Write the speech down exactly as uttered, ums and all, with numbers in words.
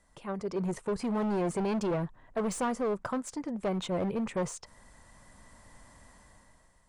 counted in his forty-one years in India, a recital of constant adventure and interest.